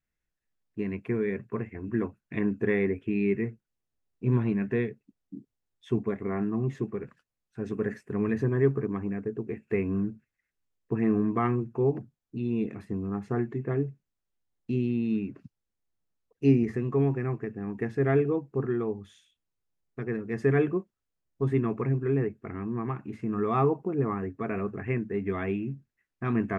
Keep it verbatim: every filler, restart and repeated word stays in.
Tiene que ver, por ejemplo, entre elegir, imagínate, súper random y súper, o sea, súper extremo el escenario, pero imagínate tú que estén, pues, en un banco y haciendo un asalto y tal, y, y dicen como que no, que tengo que hacer algo por los, o sea, que tengo que hacer algo, o si no, por ejemplo, le disparan a mi mamá, y si no lo hago, pues le van a disparar a otra gente. Yo ahí, lamentablemente,